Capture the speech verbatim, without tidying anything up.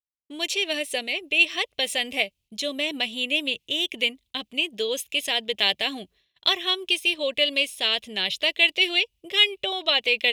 मुझे वह समय बेहद पसंद है जो मैं महीने में एक दिन अपने दोस्त के साथ बिताता हूँ और हम किसी होटल में साथ नाश्ता करते हुए घंटों बातें करते हैं।